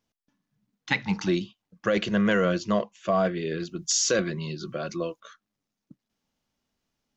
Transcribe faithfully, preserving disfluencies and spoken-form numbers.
Technically, breaking a mirror is not five years but seven years of bad luck.